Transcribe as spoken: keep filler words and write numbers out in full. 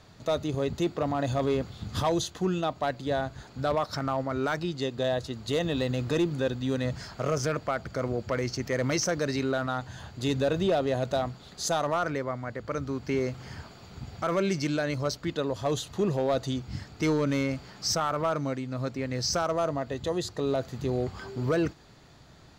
થતી હોય તે પ્રમાણે હવે હાઉસફુલના પાટિયા દવાખાનાઓમાં લાગી ગયા છે, જેને લઈને ગરીબ દર્દીઓને રઝળપાટ કરવો પડે છે। ત્યારે મહીસાગર જિલ્લાના જે દર્દી આવ્યા હતા સારવાર લેવા માટે, પરંતુ તે અરવલ્લી જિલ્લાની હોસ્પિટલો હાઉસફુલ હોવાથી તેઓને સારવાર મળી ન હતી અને સારવાર માટે ચોવીસ કલાકથી તેઓ વેલ